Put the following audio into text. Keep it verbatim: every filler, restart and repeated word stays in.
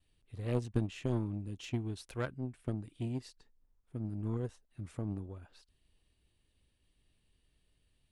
It has been shown that she was threatened from the east, from the north, and from the west.